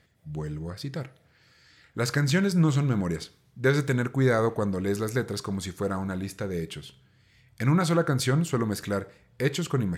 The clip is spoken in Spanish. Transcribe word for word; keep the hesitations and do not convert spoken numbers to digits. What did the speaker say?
Vuelvo a citar. Las canciones no son memorias. Debes de tener cuidado cuando lees las letras como si fuera una lista de hechos. En una sola canción suelo mezclar hechos con, ima-